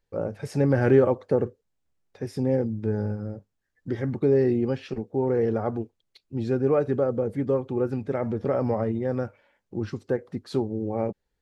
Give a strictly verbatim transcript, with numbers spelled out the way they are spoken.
تحس ان هي مهاريه اكتر. تحس ان هي ب... بيحبوا كده يمشوا الكوره يلعبوا. مش زي دلوقتي بقى بقى في ضغط ولازم تلعب بطريقه معينه وشوف تاكتكس